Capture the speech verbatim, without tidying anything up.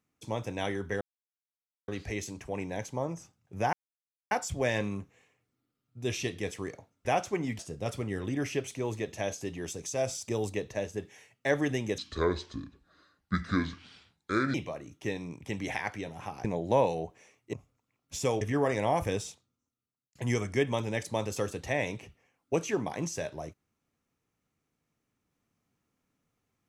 month and now you're barely pacing twenty next month, that that's when the shit gets real. That's when you that's when your leadership skills get tested, your success skills get tested, everything gets tested, because anybody can can be happy on a high and a low. So if you're running an office and you have a good month, the next month it starts to tank, what's your mindset like?